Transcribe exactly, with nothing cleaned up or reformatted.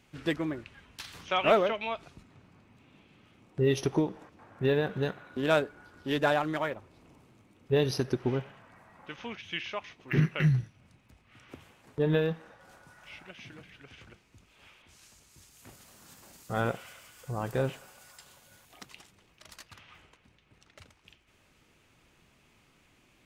Dégommé. Ça arrive ouais, ouais. sur moi. Et je te cours. Viens, viens, viens. Il est là, il est derrière le muret là. Viens, j'essaie de te couvrir. T'es fou, je suis charge, faut que je prenne. Viens, viens, viens. Je suis là, je suis là, je suis là, je suis là. Voilà, marquage.